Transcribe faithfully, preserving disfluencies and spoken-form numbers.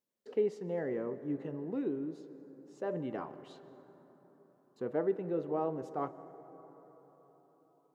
Worst case scenario, you can lose seventy dollars. So if everything goes well and the stock